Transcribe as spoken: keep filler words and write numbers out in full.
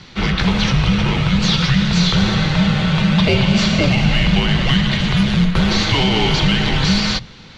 Follow me by week. Stars make us.